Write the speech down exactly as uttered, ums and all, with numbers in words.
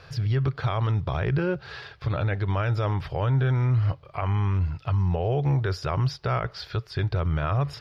Wir bekamen beide von einer gemeinsamen Freundin am, am Morgen des Samstags, vierzehnten März,